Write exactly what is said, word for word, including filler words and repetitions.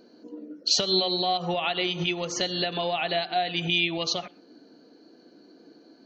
صلى الله عليه وسلم وعلى آله وصحبه